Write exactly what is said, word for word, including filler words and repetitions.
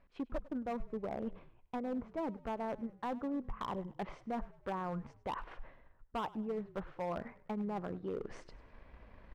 She put them both away, and instead brought out an ugly pattern of snuff-brown stuff, bought years before and never used.